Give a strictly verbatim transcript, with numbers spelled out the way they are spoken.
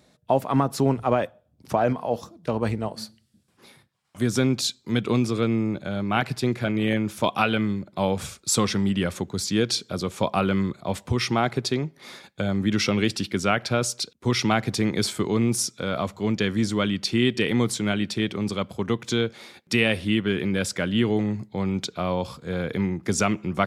auf Amazon, aber vor allem auch darüber hinaus? Wir sind mit unseren äh, Marketingkanälen vor allem auf Social Media fokussiert, also vor allem auf Push-Marketing. Ähm, wie du schon richtig gesagt hast, Push-Marketing ist für uns äh, aufgrund der Visualität, der Emotionalität unserer Produkte der Hebel in der Skalierung und auch äh, im gesamten Wachstum